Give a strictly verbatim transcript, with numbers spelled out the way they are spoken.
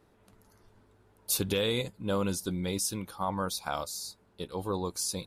Today known as the Mason Commerce House, it overlooks Saint